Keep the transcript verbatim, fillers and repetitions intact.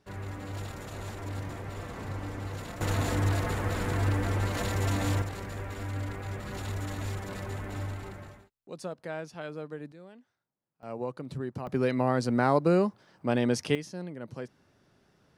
What's up, guys? How's everybody doing? Uh, welcome to Repopulate Mars in Malibu. My name is Kaysen. I'm going to play...